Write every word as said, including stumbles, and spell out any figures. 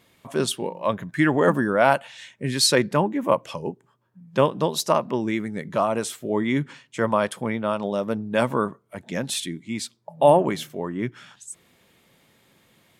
office, on computer, wherever you're at, and just say, don't give up hope. Don't, don't stop believing that God is for you. Jeremiah twenty-nine eleven, never against you. He's always for you.